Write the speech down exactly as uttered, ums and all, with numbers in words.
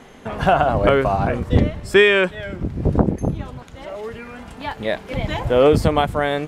Wait, bye. See you. See you. Is that what we're doing? Yeah. Yeah. So those are my friends.